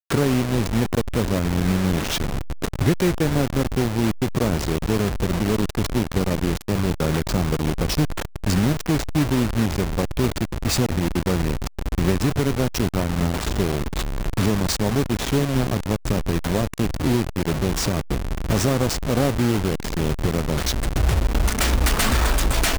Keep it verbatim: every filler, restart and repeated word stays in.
Краіна з непрадказальным мінуўшчым. Гэтай тэмы абмяркоўваюць у Празе дырэктар беларускай службы радыё «Свабода» Александр Лукашук з мінскай студыі Гнезер Батоцік і Сергей Дубавец. Вядзе перадачу Ганна Стоўц. Зона свабоды сёння ад двадцатай дваццаць у эфіры Белсату. А зараз радыёверсія перадачы.